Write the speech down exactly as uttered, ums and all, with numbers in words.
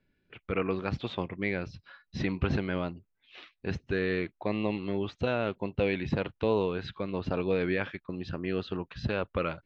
pero los gastos hormigas siempre se me van. Este, cuando me gusta contabilizar todo es cuando salgo de viaje con mis amigos o lo que sea para